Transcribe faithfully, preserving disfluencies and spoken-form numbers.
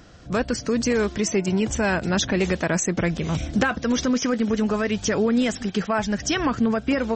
В эту студию присоединится наш коллега Тарас Ибрагимов. Да, потому что мы сегодня будем говорить о нескольких важных темах. Ну, во-первых,